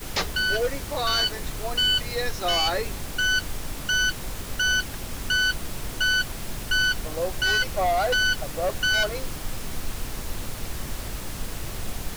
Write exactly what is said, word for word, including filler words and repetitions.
forty-five and twenty P S I. Below forty-five, above twenty.